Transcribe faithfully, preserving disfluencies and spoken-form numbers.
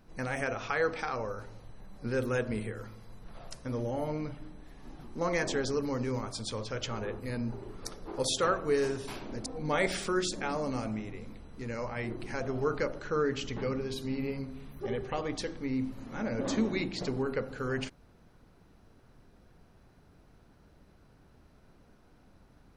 And I had a higher power that led me here. And the long, long answer is a little more nuanced, and so I'll touch on it. And I'll start with my first Al-Anon meeting. You know, I had to work up courage to go to this meeting, and it probably took me, I don't know, two weeks to work up courage.